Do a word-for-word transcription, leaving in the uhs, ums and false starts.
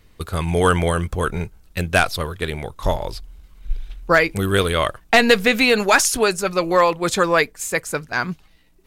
become more and more important, and that's why we're getting more calls. Right. We really are. And the Vivienne Westwoods of the world, which are like six of them,